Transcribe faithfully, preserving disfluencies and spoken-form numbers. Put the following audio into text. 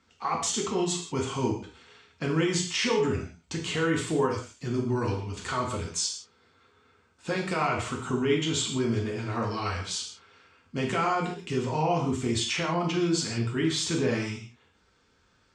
obstacles with hope, and raise children to carry forth in the world with confidence. Thank God for courageous women in our lives. May God give all who face challenges and griefs today